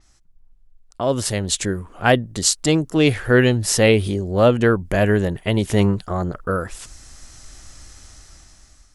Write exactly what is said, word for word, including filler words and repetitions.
All the same, it's true. I distinctly heard him say he loved her better than anything on the earth.